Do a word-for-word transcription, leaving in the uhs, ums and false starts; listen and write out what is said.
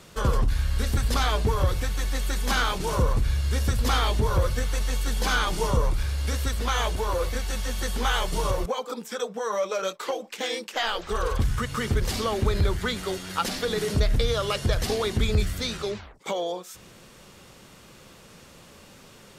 This is my world. This is this is my world. This is my world. This is this is my world. This is my world. This is this is my world. Welcome to the world of the cocaine cowgirl. Creep creeping slow in the regal. I feel it in the air like that boy Beanie Siegel. Pause.